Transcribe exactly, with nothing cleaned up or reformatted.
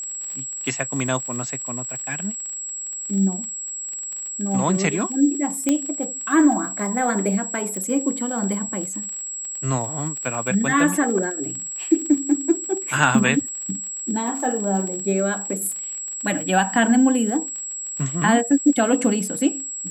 y que se ha combinado con, no sé, con otra carne. No. No, ¿No? ¿En serio? Mira, sí que te... Ah, no, acá es la bandeja paisa. ¿Sí has escuchado la bandeja paisa? No, pero a ver, Nada cuéntame. saludable. Ah, a ver. Nada saludable. Lleva, pues, bueno, lleva carne molida. Uh-huh. ¿Has escuchado los chorizos, sí?